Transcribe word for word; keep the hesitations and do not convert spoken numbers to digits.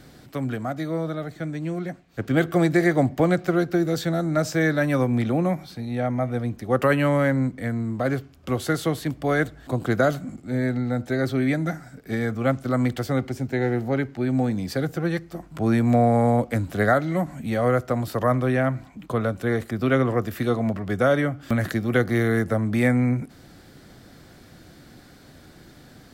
emblemático de la región de Ñuble. El primer comité que compone este proyecto habitacional nace el año dos mil uno, ya más de veinticuatro años en, en varios procesos sin poder concretar eh, la entrega de su vivienda. Eh, durante la administración del presidente Gabriel Boric pudimos iniciar este proyecto, pudimos entregarlo y ahora estamos cerrando ya con la entrega de escritura que lo ratifica como propietario, una escritura que también